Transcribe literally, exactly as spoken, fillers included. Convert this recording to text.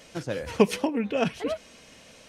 Vad säger du? Vad fan var det där?